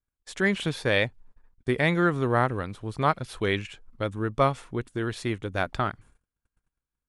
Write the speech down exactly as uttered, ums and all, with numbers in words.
Strange to say, the anger of the Radharans was not assuaged by the rebuff which they received at that time.